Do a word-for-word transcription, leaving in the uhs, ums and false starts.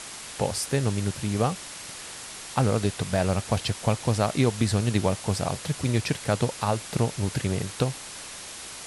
poste, non mi nutriva. Allora ho detto, beh, allora qua c'è qualcosa, io ho bisogno di qualcos'altro, e quindi ho cercato altro nutrimento.